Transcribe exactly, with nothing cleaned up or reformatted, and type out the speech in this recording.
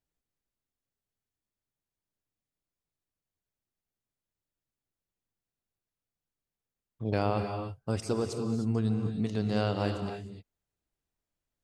Ja, aber ich glaube, als Millionär reicht nicht.